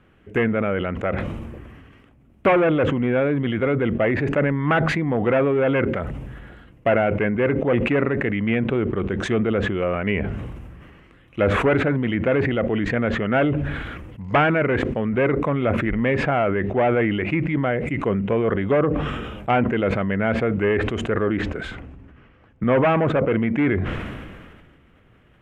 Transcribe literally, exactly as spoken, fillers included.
pretendan adelantar. Todas las unidades militares del país están en máximo grado de alerta para atender cualquier requerimiento de protección de la ciudadanía. Las fuerzas militares y la Policía Nacional van a responder con la firmeza adecuada y legítima y con todo rigor ante las amenazas de estos terroristas. No vamos a permitir